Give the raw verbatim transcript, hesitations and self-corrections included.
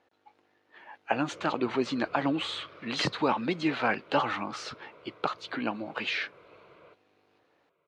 À l'instar de voisine Allons, l'histoire médiévale d'Argens est particulièrement riche.